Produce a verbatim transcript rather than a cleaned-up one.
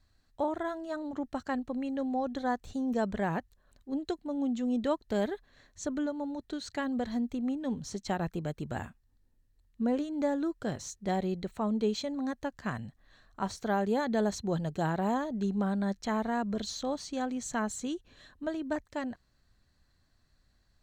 Orang yang merupakan peminum moderat hingga berat untuk mengunjungi dokter sebelum memutuskan berhenti minum secara tiba-tiba. Melinda Lucas dari The Foundation mengatakan, Australia adalah sebuah negara di mana cara bersosialisasi melibatkan